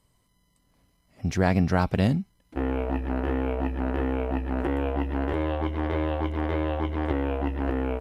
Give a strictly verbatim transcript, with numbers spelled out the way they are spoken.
and drag and drop it in.